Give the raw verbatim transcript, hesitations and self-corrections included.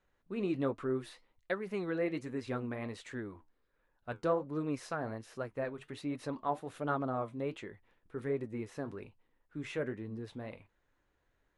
We need no proofs. Everything related to this young man is true. A dull, gloomy silence, like that which precedes some awful phenomena of nature, pervaded the assembly, who shuddered in dismay.